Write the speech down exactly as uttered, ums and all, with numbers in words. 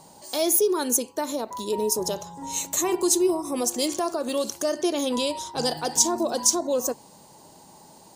ऐसी मानसिकता है आपकी, ये नहीं सोचा था। खैर कुछ भी हो, हम अश्लीलता का विरोध करते रहेंगे। अगर अच्छा को अच्छा बोल सकते